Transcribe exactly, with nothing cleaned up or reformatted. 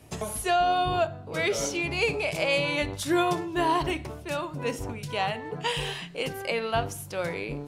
So we're shooting a dramatic film this weekend. It's a love story.